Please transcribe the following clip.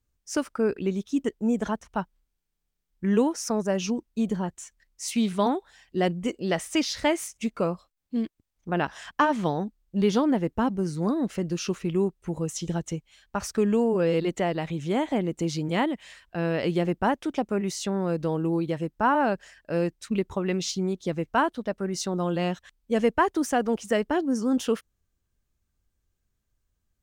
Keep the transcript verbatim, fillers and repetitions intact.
Sauf que les liquides n'hydratent pas. L'eau sans ajout hydrate, suivant la, dé- la sécheresse du corps. Mm. Voilà. Avant, les gens n'avaient pas besoin en fait de chauffer l'eau pour euh, s'hydrater, parce que l'eau, euh, elle était à la rivière, elle était géniale. euh, et Il n'y avait pas toute la pollution euh, dans l'eau, il n'y avait pas euh, euh, tous les problèmes chimiques, il n'y avait pas toute la pollution dans l'air, il n'y avait pas tout ça, donc ils n'avaient pas besoin de chauffer.